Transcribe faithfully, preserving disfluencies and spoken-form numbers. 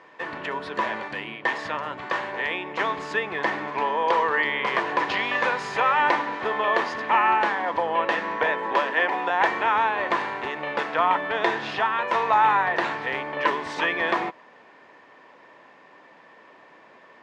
Joseph had a baby son, angels singing glory. Jesus, Son of the Most High, born in Bethlehem that night. In the darkness shines a light, angels singing